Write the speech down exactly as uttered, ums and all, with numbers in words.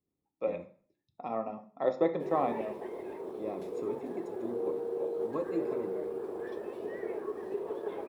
But yeah. I don't know. I respect him trying though. Yeah. So if he gets a three point, what they kind of